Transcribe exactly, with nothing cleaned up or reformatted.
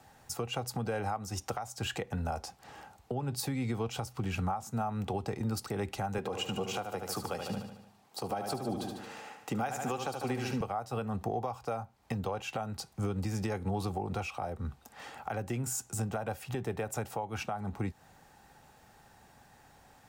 Das Wirtschaftsmodell haben sich drastisch geändert. Ohne zügige wirtschaftspolitische Maßnahmen droht der industrielle Kern der deutschen Wirtschaft wegzubrechen. Soweit, so gut. Die meisten wirtschaftspolitischen Beraterinnen und Beobachter in Deutschland würden diese Diagnose wohl unterschreiben. Allerdings sind leider viele der derzeit vorgeschlagenen Politik